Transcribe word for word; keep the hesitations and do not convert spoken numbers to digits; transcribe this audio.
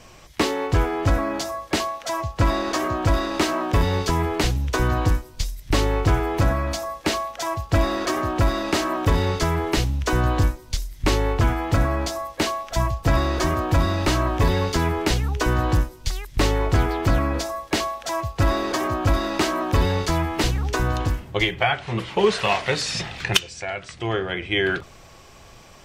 Okay, back from the post office, kind of a sad story right here.